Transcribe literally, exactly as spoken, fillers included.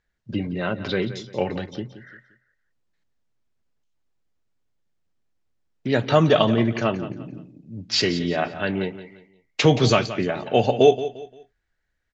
Dinle Drake oradaki. Ya tam bir Amerikan şeyi ya. Hani çok uzaktı ya. O, o